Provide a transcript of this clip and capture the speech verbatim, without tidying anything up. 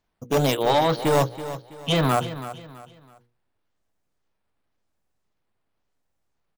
propio negocio y demás.